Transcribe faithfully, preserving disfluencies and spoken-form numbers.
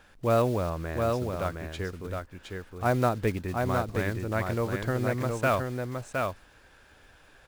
Well, well, man. Well, well, the doctor man. Cheerfully. The doctor cheerfully. I'm not bigoted. I'm not bigoted, and I can overturn them myself.